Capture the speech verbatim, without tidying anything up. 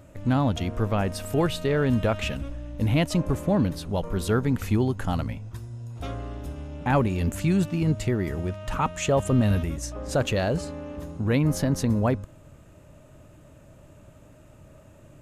Technology provides forced air induction, enhancing performance while preserving fuel economy. Audi infused the interior with top-shelf amenities such as rain-sensing wiper,